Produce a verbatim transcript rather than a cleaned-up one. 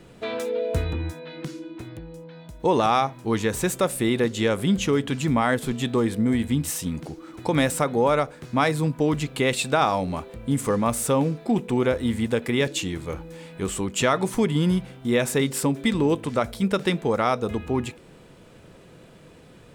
Olá, hoje é sexta-feira, dia vinte e oito de março de dois mil e vinte e cinco. Começa agora mais um podcast da Alma, informação, cultura e vida criativa. Eu sou o Thiago Furini e essa é a edição piloto da quinta temporada do podcast.